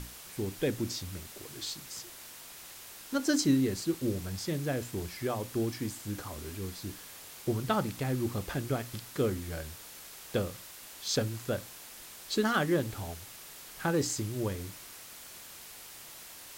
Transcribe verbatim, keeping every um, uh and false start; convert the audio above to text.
所对不起美国的事情。那这其实也是我们现在所需要多去思考的，就是我们到底该如何判断一个人的身份，是他的认同，他的行为，